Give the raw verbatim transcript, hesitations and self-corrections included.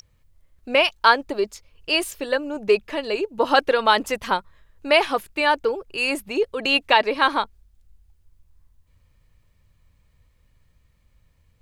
ਮੈਂ ਅੰਤ ਵਿੱਚ ਇਸ ਫ਼ਿਲਮ ਨੂੰ ਦੇਖਣ ਲਈ ਬਹੁਤ ਰੋਮਾਂਚਿਤ ਹਾਂ! ਮੈਂ ਹਫ਼ਤਿਆਂ ਤੋਂ ਇਸ ਦੀ ਉਡੀਕ ਕਰ ਰਿਹਾ ਹਾਂ।